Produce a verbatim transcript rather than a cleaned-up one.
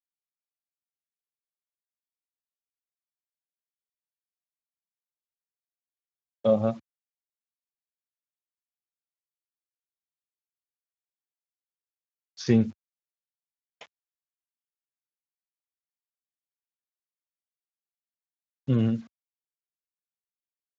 Aham. Sim. Uhum.